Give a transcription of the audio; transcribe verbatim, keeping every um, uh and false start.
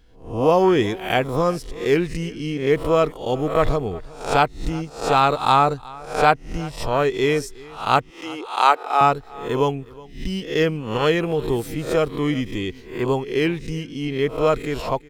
হুয়াওয়ের advanced LTE network অবকাঠামো চারটি চার আর, চারটি ছয় এস, আটটি আট আর এবং টিএম নয়ের মতো ফিচার তৈরিতে এবং এলটিই নেটওয়ার্কের শক্তি